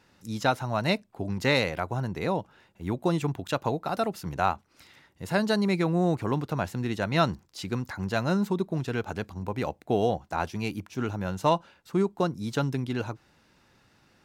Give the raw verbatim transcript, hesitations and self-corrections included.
이자 상환액 공제라고 하는데요. 요건이 좀 복잡하고 까다롭습니다. 사연자님의 경우 결론부터 말씀드리자면 지금 당장은 소득공제를 받을 방법이 없고 나중에 입주를 하면서 소유권 이전 등기를 하고